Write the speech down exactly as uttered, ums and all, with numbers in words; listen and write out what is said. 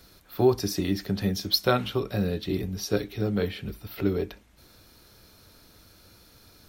Vortices contain substantial energy in the circular motion of the fluid.